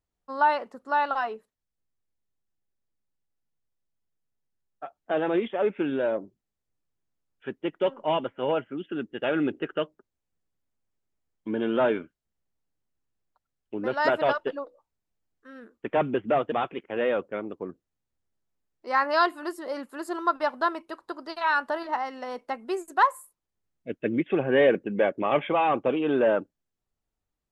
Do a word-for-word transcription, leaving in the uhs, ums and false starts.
تطلعي تطلعي لايف. انا ماليش قوي في ال- في التيك توك، اه بس هو الفلوس اللي بتتعمل من التيك توك من اللايف، من والناس بقى اللايف اللي تقعد هو ت- بلو... مم. تكبس بقى وتبعت لك هدايا والكلام ده كله. يعني هو الفلوس الفلوس اللي هم بياخدوها من التيك توك دي عن طريق اله- التكبيس بس. التكبيس والهدايا اللي بتتبعت، ما اعرفش بقى عن طريق ال-